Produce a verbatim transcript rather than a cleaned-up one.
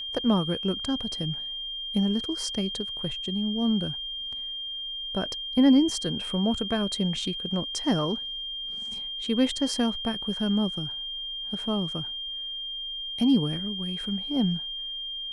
that Margaret looked up at him, in a little state of questioning wonder. But in an instant, from what about him she could not tell, she wished herself back with her mother, her father, anywhere away from him.